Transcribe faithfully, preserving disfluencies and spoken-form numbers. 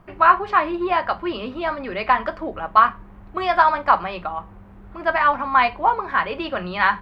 ว่าผู้ชายที่เหี้ยกับผู้หญิงที่เหี้ยมันอยู่ด้วยกันก็ถูกแล้วปะมึงจะเอามันกลับมาอีกเหรอมึงจะไปเอาทำไมกูว่ามึงหาได้ดีกว่านี้นะ